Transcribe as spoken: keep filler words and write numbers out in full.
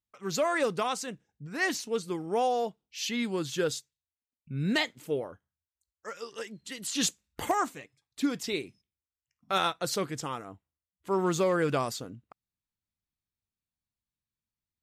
Rosario Dawson, this was the role she was just meant for. It's just perfect to a T. Uh, Ahsoka Tano for Rosario Dawson.